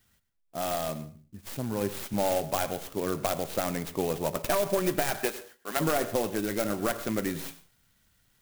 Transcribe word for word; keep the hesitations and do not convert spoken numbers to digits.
Um, some really small Bible school or Bible sounding school as well. But California Baptist, remember I told you they're going to wreck somebody's